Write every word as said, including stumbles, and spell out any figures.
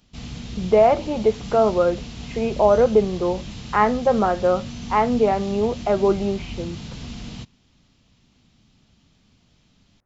There he discovered Sri Aurobindo and the Mother and their new evolutions.